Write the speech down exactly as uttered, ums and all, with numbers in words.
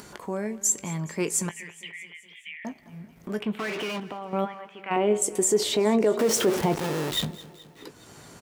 chords and create some. Looking forward to getting the ball rolling with you guys. This is Sharon Gilchrist with Peg Revolution.